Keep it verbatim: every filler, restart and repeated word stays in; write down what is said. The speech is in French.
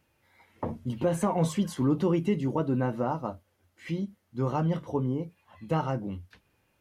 Il passa ensuite sous l'autorité du roi de Navarre, puis de Ramire Ier d'Aragon.